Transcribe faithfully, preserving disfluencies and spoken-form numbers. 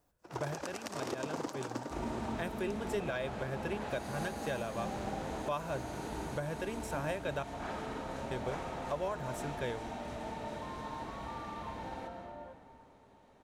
बहितरीन Malayalam film ऐं film जे लाइ बहितरीन कथानक जे अलावा फ़ाहद बहितरीन सहायक अदाकार खे बि अवार्ड हासिल कयो।